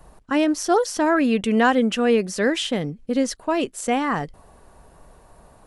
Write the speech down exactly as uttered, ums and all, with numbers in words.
I am so sorry you do not enjoy exertion. It is quite sad.